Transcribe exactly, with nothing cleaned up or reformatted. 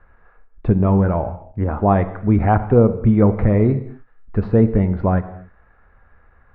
to know it all. Yeah. Like, we have to be okay to say things like,